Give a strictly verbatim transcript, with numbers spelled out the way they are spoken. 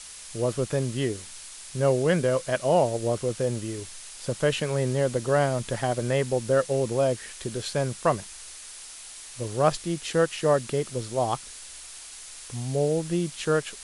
was within view. No window at all was within view, sufficiently near the ground to have enabled their old legs to descend from it. The rusty churchyard gate was locked. The moldy church